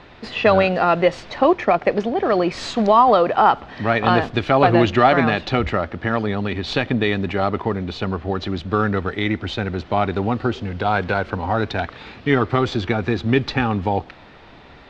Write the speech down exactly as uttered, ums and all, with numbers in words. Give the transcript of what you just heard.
showing uh, this tow truck that was literally swallowed up. Right, and uh, the, the fellow who was driving ground. that tow truck, apparently only his second day in the job, according to some reports, he was burned over eighty percent of his body. The one person who died died from a heart attack. New York Post has got this Midtown volcano.